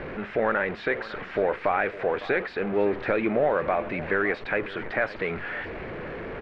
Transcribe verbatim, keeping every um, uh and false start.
four nine six, four five four six, and we'll tell you more about the various types of testing